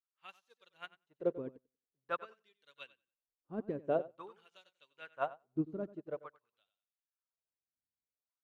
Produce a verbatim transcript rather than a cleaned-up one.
हास्यप्रधान चित्रपट डबल दी ट्रबल हा त्याचा दोन हजार चौदा चा दुसरा चित्रपट होता.